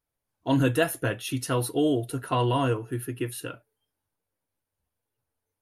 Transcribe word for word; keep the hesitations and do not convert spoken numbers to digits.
On her deathbed she tells all to Carlisle, who forgives her.